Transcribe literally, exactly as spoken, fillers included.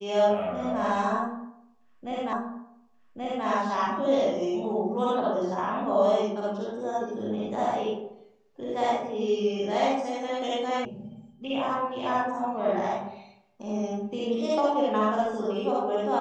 việc nên là nên là nên là sáng khuya thì ngủ luôn cả buổi sáng rồi, còn trưa trưa thì cứ mới dậy. Cứ dậy thì đấy xoay xoay xoay xoay, đi ăn đi ăn xong rồi lại ừ, tìm những cái công việc nào cần xử lý vào cuối tuần.